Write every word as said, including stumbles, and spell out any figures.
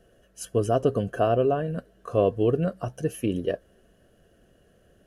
Sposato con Caroline, Coburn ha tre figlie.